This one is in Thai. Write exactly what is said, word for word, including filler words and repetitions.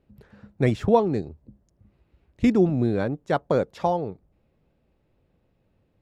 ในช่วงหนึ่งที่ดูเหมือนจะเปิดช่อง